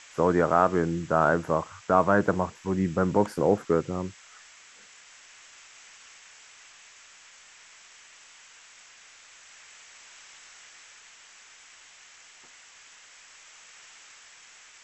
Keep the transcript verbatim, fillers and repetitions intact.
Saudi-Arabien da einfach da weitermacht, wo die beim Boxen aufgehört haben.